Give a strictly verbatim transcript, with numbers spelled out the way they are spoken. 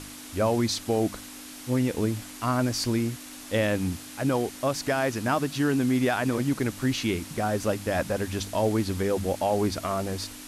You always spoke poignantly, honestly, and I know us guys, and now that you're in the media, I know you can appreciate guys like that, that are just always available, always honest,